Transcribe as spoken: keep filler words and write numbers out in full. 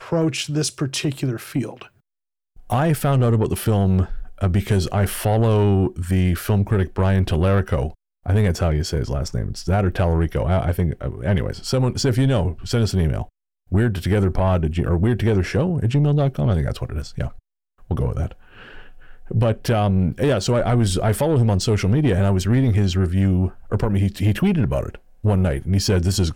approach this particular field? I found out about the film uh, because I follow the film critic Brian Tallarico. I think that's how you say his last name. It's that or Tallarico. I, I think, uh, anyways, someone, so if you know, send us an email. weirdtogetherpod at, or weirdtogethershow at gmail dot com. I think that's what it is. Yeah, we'll go with that. But um, yeah, so I, I was I follow him on social media, and I was reading his review, or pardon me, he, he tweeted about it one night, and he said, "This is